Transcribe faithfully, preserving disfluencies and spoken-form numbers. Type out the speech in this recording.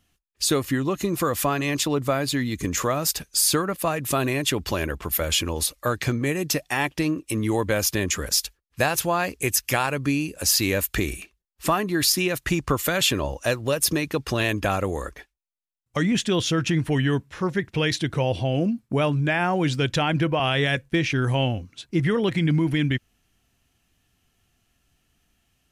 So if you're looking for a financial advisor you can trust, certified financial planner professionals are committed to acting in your best interest. That's why it's got to be a C F P. Find your C F P professional at lets make a plan dot org. Are you still searching for your perfect place to call home? Well, now is the time to buy at Fisher Homes. If you're looking to move in before